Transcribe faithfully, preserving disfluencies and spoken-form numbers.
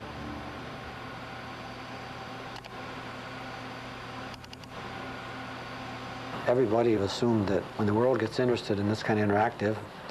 Everybody assumed that when the world gets interested in this kind of interactive,